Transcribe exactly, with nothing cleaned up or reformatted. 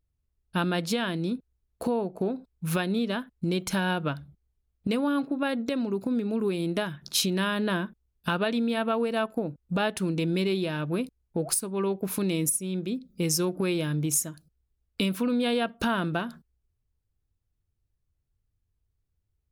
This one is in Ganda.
amajaani, kooko, vanira ne taaba. Newankubadde mu lukumi mu lwenda kinaana abalimi abawerako baatunda emmere yaabwe okusobola okufuna ensimbi ez'okweyambisa. Enfulumya ya ppamba